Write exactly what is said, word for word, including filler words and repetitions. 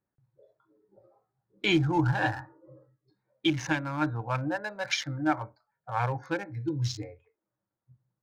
Ihuh! Ilfan-a ad uɣalen alamma kecmen-aɣ-d ɣer ufrag d uzzal.